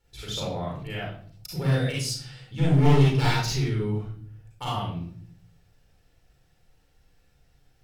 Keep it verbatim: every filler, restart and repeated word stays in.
for so long. Yeah. Where it's, you really got to, um,